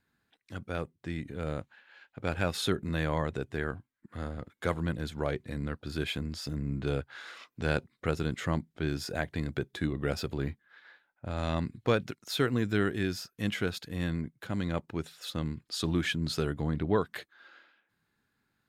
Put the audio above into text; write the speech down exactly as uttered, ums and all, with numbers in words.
about the uh, about how certain they are that their uh, government is right in their positions, and uh, that President Trump is acting a bit too aggressively. Um, but th- certainly there is interest in coming up with some solutions that are going to work.